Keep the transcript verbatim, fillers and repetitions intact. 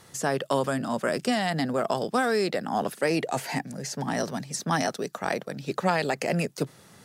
side over and over again, and we're all worried and all afraid of him. We smiled when he smiled, we cried when he cried, like any to